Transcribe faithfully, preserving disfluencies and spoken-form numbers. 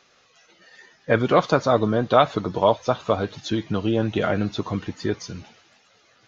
Er wird oft als Argument dafür gebraucht, Sachverhalte zu ignorieren, die einem zu kompliziert sind.